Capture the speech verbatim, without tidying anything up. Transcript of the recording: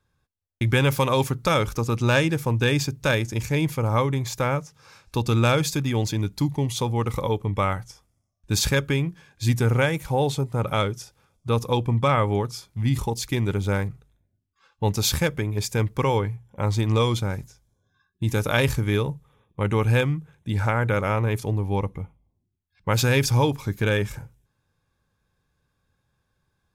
Ik ben ervan overtuigd dat het lijden van deze tijd in geen verhouding staat tot de luister die ons in de toekomst zal worden geopenbaard. De schepping ziet er reikhalzend naar uit dat openbaar wordt wie Gods kinderen zijn. Want de schepping is ten prooi aan zinloosheid, niet uit eigen wil, maar door hem die haar daaraan heeft onderworpen. Maar ze heeft hoop gekregen.